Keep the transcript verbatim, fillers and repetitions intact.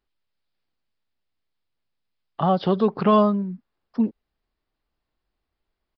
아, 저도 그런, 풍-